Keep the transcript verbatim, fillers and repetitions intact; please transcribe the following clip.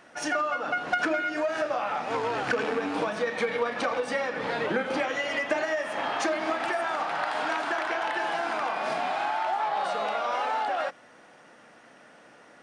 Maximum, Connie Webb, Connie Webb troisième, Johnny Walker deuxième, le Pierrier il est à l'aise, Johnny Walker, l'attaque à l'intérieur. Attention là.